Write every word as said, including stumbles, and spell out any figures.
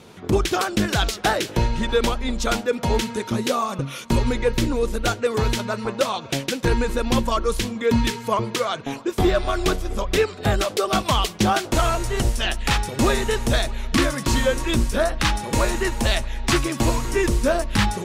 Put on the latch, hey. Give them an inch and them come take a yard. So me get to know say that them worse than me dog. Then tell me say my father soon get deep from broad. The same man was so him end up down a mob. John Tom this say, so way this say. Mary Jane this say, so way this say. Chicken foot this say.